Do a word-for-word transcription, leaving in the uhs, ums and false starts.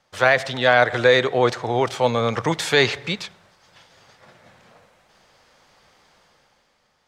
Vijftien jaar geleden ooit gehoord van een roetveegpiet?